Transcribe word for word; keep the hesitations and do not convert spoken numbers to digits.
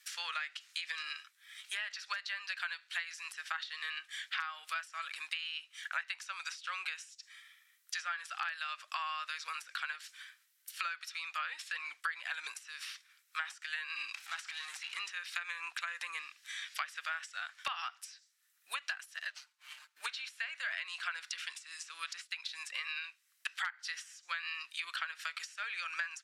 for like even yeah just where gender kind of plays into fashion and how versatile it can be. And I think some of the strongest designers that I love are those ones that kind of flow between both and bring elements of masculine masculinity into feminine clothing and vice versa. But with that said, would you say there are any kind of differences or distinctions in the practice when you were kind of focused solely on men's